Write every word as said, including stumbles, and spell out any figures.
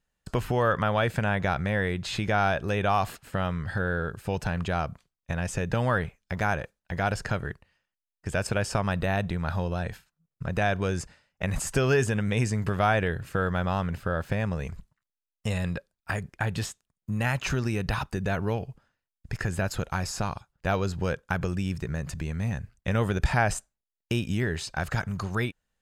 Before my wife and I got married, she got laid off from her full-time job. And I said, don't worry, I got it. I got us covered. Because that's what I saw my dad do my whole life. My dad was, and it still is, an amazing provider for my mom and for our family. And I, I just naturally adopted that role because that's what I saw. That was what I believed it meant to be a man. And over the past eight years, I've gotten great